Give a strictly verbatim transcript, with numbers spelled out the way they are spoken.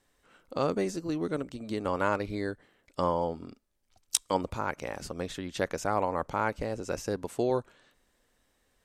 Uh, basically, we're going to be getting on out of here um, on the podcast. So make sure you check us out on our podcast, as I said before.